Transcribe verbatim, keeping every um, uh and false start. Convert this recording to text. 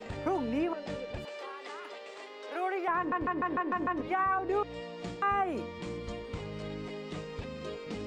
พรุ่งนี้วันหยุดราชการนะรู้หรือยังยาวด้วย